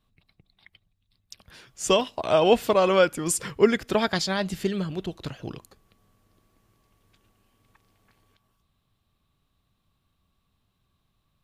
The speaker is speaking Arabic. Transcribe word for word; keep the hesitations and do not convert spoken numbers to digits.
صح، اوفر على وقتي. بص قول لي اقتراحك عشان عندي فيلم هموت واقترحه لك.